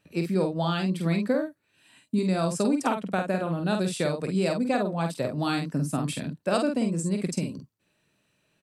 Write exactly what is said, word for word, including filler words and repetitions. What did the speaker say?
if you're a wine drinker, you know, so we talked about that on another show. But yeah, we got to watch that wine consumption. The other thing is nicotine.